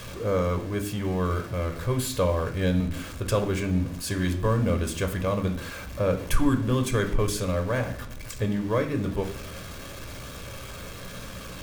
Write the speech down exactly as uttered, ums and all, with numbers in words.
uh, with your uh, co-star in the television series Burn Notice, Jeffrey Donovan, uh, toured military posts in Iraq. And you write in the book